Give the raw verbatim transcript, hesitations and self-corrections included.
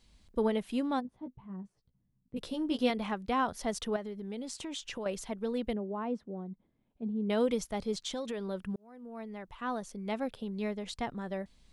But when a few months had passed, the king began to have doubts as to whether the minister's choice had really been a wise one, and he noticed that his children lived more and more in their palace and never came near their stepmother.